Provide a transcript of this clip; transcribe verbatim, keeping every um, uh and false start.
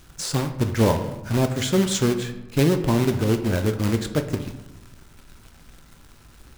sought the draw, and after some search came upon the goat rather unexpectedly.